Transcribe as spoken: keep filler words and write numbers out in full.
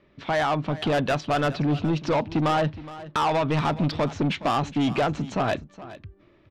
Feierabendverkehr, das war natürlich nicht so optimal, aber wir hatten trotzdem Spaß die ganze Zeit.